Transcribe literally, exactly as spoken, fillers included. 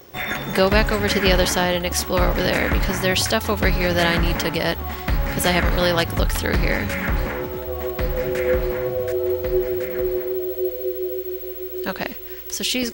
go back over to the other side and explore over there, because there's stuff over here that I need to get, because I haven't really like looked through here. Okay, so she's